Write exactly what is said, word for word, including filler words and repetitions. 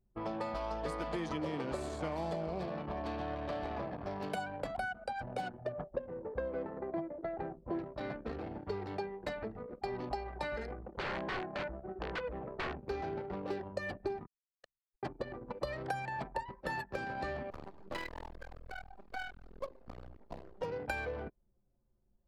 It's the vision in a song.